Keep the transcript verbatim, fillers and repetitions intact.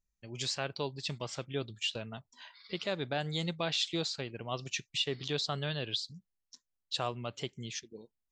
E, Ucu sert olduğu için basabiliyordum uçlarına. Peki abi ben yeni başlıyor sayılırım. Az buçuk bir şey biliyorsan ne önerirsin? Çalma tekniği şu bu.